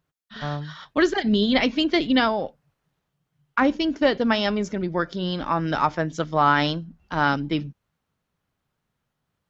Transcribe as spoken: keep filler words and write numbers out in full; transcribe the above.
Um, what does that mean? I think that, you know, I think that the Miami is going to be working on the offensive line. Um, they've